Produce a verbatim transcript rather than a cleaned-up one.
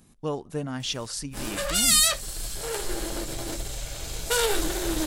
Well, then I shall see thee again.